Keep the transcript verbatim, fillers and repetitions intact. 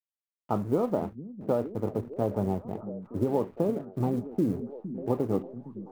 Observer, человек, который посещает занятия, его цель найти вот эти вот